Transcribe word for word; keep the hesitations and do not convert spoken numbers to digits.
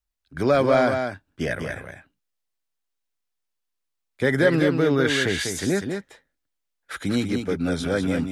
Глава первая. Когда, Когда мне было шесть лет, в книге под названием